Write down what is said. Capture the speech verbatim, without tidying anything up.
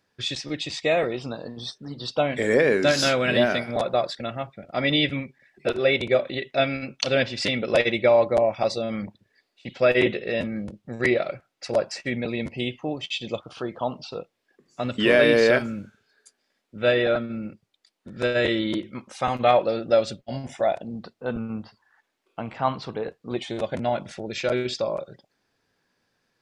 which is which is scary, isn't it? And just you just don't it is. don't know when anything yeah. like that's going to happen. I mean, even Lady Gaga. Um, I don't know if you've seen, but Lady Gaga has um, she played in Rio to like two million people. She did like a free concert, and the police yeah, yeah, yeah. um, they um they found out that there was a bomb threat and and and cancelled it literally like a night before the show started.